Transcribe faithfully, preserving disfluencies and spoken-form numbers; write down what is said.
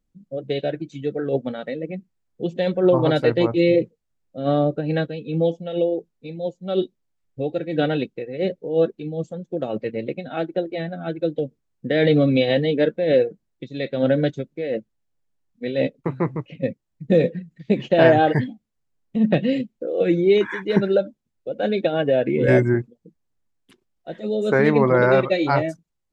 और बेकार की चीजों पर लोग बना रहे हैं। लेकिन उस टाइम पर लोग बहुत बनाते सही थे बात कि है। अ, कहीं ना कहीं इमोशनल इमोशनल होकर के गाना लिखते थे और इमोशंस को डालते थे। लेकिन आजकल क्या है ना, आजकल तो डैडी मम्मी है नहीं घर पे, पिछले कमरे में छुप के मिले क्या यार। तो ये चीजें मतलब पता नहीं कहाँ जा रही है जी यार। जी। अच्छा वो बस सही लेकिन बोला थोड़ी देर यार का ही है। आज।